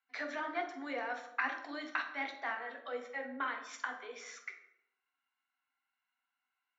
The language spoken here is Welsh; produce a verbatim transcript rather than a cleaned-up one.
Cyfraniad mwyaf arglwydd Aberdâr oedd ym maes addysg.